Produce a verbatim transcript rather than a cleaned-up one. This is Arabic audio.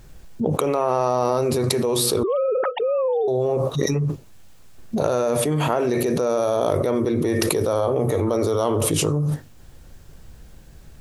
ممكن آه، انزل كده وسط ال- وممكن آه، في محل كده جنب البيت كده، ممكن بنزل اعمل فيه شغل.